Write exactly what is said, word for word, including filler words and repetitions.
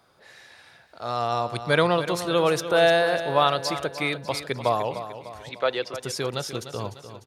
A pojďme rovnou na to, sledovali jste o Vánocích taky basketbal. V případě, co jste si odnesli z toho?